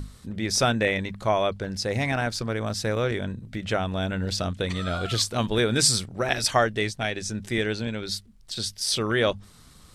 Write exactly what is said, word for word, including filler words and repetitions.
It'd be a Sunday, and he'd call up and say, hang on, I have somebody who wants to say hello to you, and it'd be John Lennon or something, you know, just unbelievable. And this is as Hard Day's Night is in theaters. I mean, it was just surreal.